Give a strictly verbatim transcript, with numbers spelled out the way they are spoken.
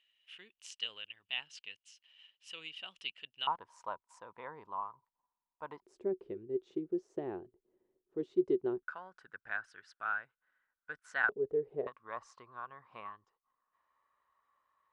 fruit still in her baskets, so he felt he could not have slept so very long. But it struck him that she was sad, for she did not call to the passers-by, but sat with her head resting on her hand.